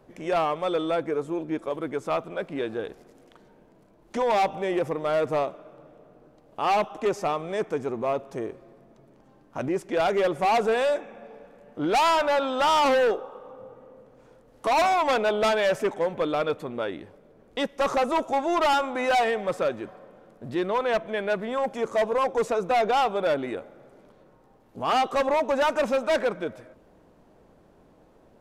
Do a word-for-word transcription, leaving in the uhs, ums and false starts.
किया अमल अल्लाह के रसूल की कब्र के साथ न किया जाए। क्यों आपने ये फरमाया था? आपके सामने तजुर्बात थे। हदीस के आगे अल्फाज हैं, लानल्लाहु कौमन, अल्लाह ने ऐसे कौम पर लानत फरमाई है, इत्तखज़ू कुबूर अंबियाहिम मसाजिद, जिन्होंने अपने नबियों की कब्रों को सजदागाह बना लिया, वहां कब्रों को जाकर सजदा करते थे।